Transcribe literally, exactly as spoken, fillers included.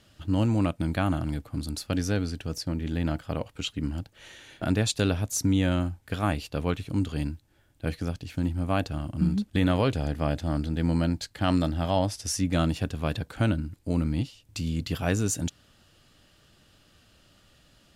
nach neun Monaten in Ghana angekommen sind. Es war dieselbe Situation, die Lena gerade auch beschrieben hat. An der Stelle hat es mir gereicht, da wollte ich umdrehen. Da habe ich gesagt, ich will nicht mehr weiter. Und mhm. Lena wollte halt weiter. Und in dem Moment kam dann heraus, dass sie gar nicht hätte weiter können ohne mich. Die, die Reise ist entstanden.